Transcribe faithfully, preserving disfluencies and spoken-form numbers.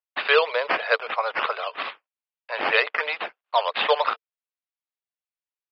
veel mensen hebben van het geloof. En zeker niet van wat sommigen